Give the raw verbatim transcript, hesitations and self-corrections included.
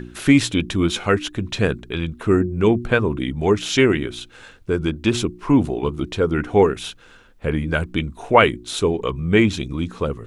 feasted to his heart's content and incurred no penalty more serious than the disapproval of the tethered horse, had he not been quite so amazingly clever.